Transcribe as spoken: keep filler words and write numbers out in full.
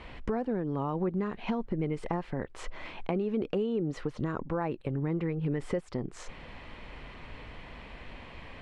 brother-in-law would not help him in his efforts, and even Ames was not bright in rendering him assistance.